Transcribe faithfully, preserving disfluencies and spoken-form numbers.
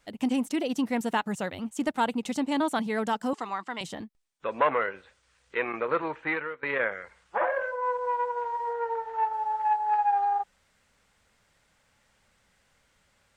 It contains two to eighteen grams of fat per serving. See the product nutrition panels on hero dot co for more information. The Mummers in the Little Theater of the Air.